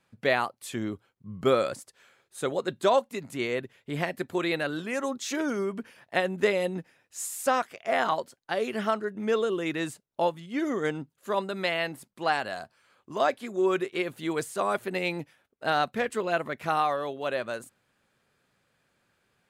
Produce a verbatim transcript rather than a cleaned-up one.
about to burst. So what the doctor did, he had to put in a little tube and then suck out eight hundred milliliters of urine from the man's bladder, like you would if you were siphoning uh, petrol out of a car or whatever.